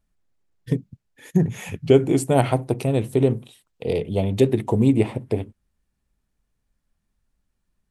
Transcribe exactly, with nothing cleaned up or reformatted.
جد اسمها حتى كان الفيلم، آه، يعني جد الكوميديا حتى.